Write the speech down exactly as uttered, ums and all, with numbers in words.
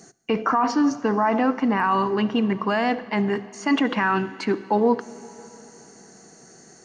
It crosses the Rideau Canal linking the Glebe and the Centretown to Old